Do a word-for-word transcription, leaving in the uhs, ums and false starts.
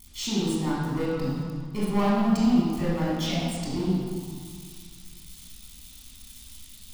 She was not the victim, if one indeed there might chance to be.